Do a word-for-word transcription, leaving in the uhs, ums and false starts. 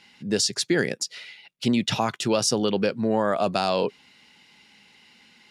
this experience. Can you talk to us a little bit more about